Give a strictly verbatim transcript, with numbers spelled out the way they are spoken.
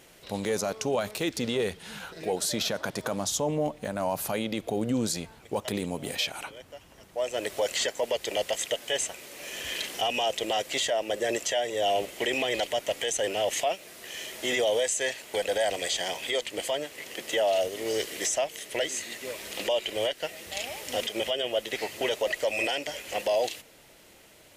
Pongeza hatua ya K T D A kuwahusisha katika masomo yanayowafaidi kwa ujuzi wa kilimo biashara. Kwanza ni kuhakikisha kwamba tunatafuta pesa ama tunahakikisha majani chai ya ukulima inapata pesa inayofaa ili waweze kuendelea na maisha yao. Hiyo tumefanya kupitia reserve price ambao tumeweka na tumefanya mabadiliko kule katika Munanda ambao